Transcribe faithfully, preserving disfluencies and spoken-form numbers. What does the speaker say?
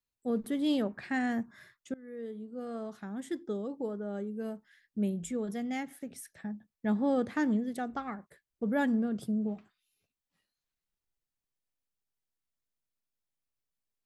我最近有看，就是一个好像是德国的一个美剧，我在 Netflix 看的，然后它的名字叫《Dark》，我不知道你有没有听过。